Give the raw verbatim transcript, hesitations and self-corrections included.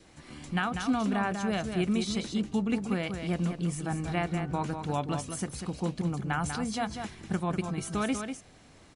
Naučno obrađuje, afirmiše i publikuje jednu izvanrednu bogatu oblast srpskog kulturnog nasleđa, prvobitno istorijsko,